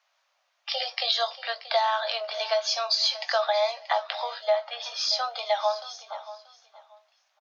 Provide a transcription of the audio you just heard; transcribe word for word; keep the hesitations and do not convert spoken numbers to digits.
Quelques jours plus tard, une délégation sud-coréenne approuve la décision de l'arrondissement.